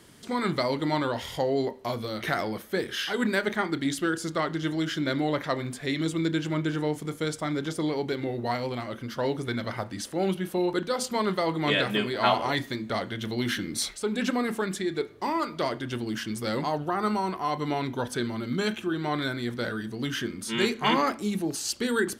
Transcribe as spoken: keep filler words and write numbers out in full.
Pokemon and Velgamon are a whole other kettle of fish. I would never count the B-Spirits as Dark Digivolution. They're more like how in Tamers when the Digimon Digivolve for the first time, they're just a little bit more wild and out of control because they never had these forms before. But Duskmon and Velgamon yeah, definitely are, I think, Dark Digivolutions. Some Digimon in Frontier that aren't Dark Digivolutions though are Ranamon, Arbamon, Grottemon, and Mercurymon in any of their evolutions. Mm-hmm. They are evil spirits,